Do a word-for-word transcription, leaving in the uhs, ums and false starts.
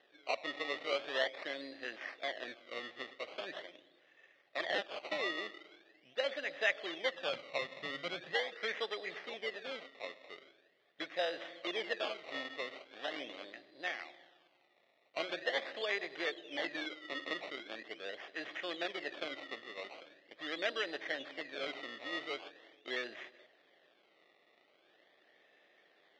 up until his resurrection his, uh, and, and his ascension. And Acts two doesn't exactly look like part two, but it's very crucial that we see that it is part two, because it is about Jesus reigning now. And the best way to get maybe an insight into this is to remember the Transfiguration. If you remember in the Transfiguration, Jesus is